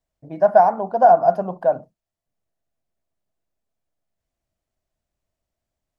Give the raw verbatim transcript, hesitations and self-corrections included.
بيدافع عنه كده، قام قتله الكلب.